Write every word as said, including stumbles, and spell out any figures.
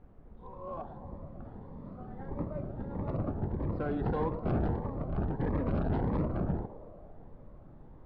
So you sold?